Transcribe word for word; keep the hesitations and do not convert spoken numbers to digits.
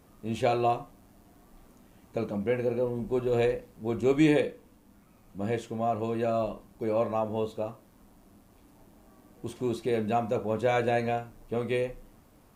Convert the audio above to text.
इंशाअल्लाह कल कंप्लेंट करके उनको जो है वो जो भी है, महेश कुमार हो या कोई और नाम हो उसका, उसको उसके अंजाम तक पहुंचाया जाएगा। क्योंकि